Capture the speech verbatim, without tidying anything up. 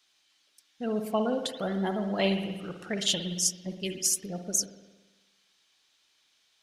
They were followed by another wave of repressions against the opposition.